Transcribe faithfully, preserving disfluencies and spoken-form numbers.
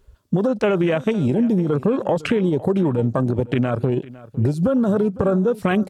முதல் தடவையாக இரண்டு வீரர்கள் ஆஸ்திரேலிய கொடியுடன் பங்கு பெற்றினார்கள். பிரிஸ்பேன் நகரில் பிறந்த பிராங்க்